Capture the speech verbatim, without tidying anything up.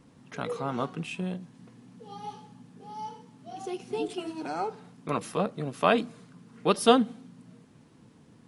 Trying to climb up and shit. He's like, thank you. You wanna fuck? You wanna fight? What, son?